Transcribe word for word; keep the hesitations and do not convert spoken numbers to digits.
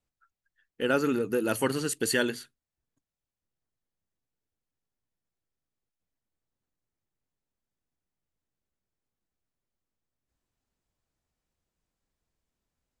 Eras de, de las fuerzas especiales.